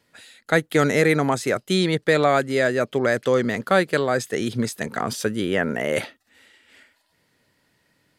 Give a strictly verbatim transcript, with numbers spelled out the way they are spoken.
Kaikki on erinomaisia tiimipelaajia ja tulee toimeen kaikenlaisten ihmisten kanssa jne.